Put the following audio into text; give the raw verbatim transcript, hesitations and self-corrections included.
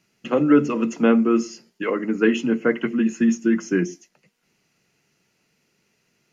With hundreds of its members, the organization effectively ceased to exist.